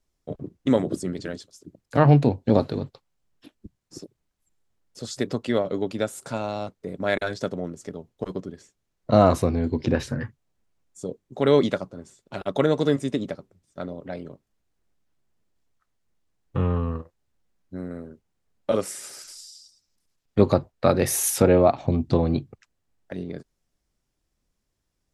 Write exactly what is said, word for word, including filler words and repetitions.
今も普通にめっちゃ ライン します。あ、本当よかったよかった。そ、そして時は動き出すかーって前 ライン したと思うんですけど、こういうことです。ああ、そうね、動き出したね。そう。これを言いたかったんです。あ、これのことについて言いたかったんです。あの、ライン を。うん。うん。あざっす。よかったです。それは本当に。ありがとう。